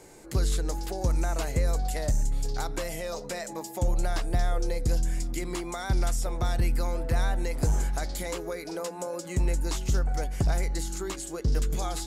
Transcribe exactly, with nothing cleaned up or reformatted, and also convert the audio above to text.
Pushing a Ford, not a Hellcat. I been held back before, not now, nigga. Give me mine, not somebody gon' die, nigga. I can't wait no more, you niggas trippin'. I hit the streets with the posture.